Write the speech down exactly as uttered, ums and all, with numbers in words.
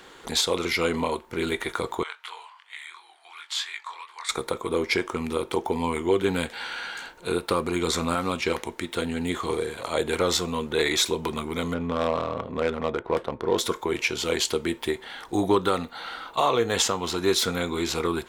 sadržajima otprilike kako je to i u ulici Kolodvorska, tako da očekujem da tokom ove godine ta briga za najmlađe, a po pitanju njihove ajde razonode i slobodnog vremena na jedan adekvatan prostor koji će zaista biti ugodan, ali ne samo za djecu nego i za roditelje.